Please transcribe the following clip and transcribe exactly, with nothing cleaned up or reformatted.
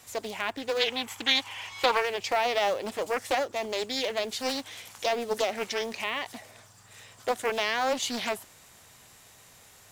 So be happy the way it needs to be. So we're going to try it out. And if it works out, then maybe eventually Gabby will get her dream cat. But for now, she has